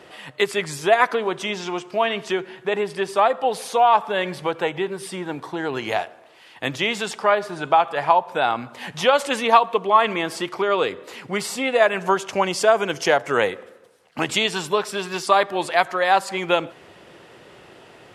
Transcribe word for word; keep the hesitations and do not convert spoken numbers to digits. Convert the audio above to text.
It's exactly what Jesus was pointing to, that his disciples saw things, but they didn't see them clearly yet. And Jesus Christ is about to help them, just as he helped the blind man see clearly. We see that in verse twenty-seven of chapter eight. When Jesus looks at his disciples after asking them,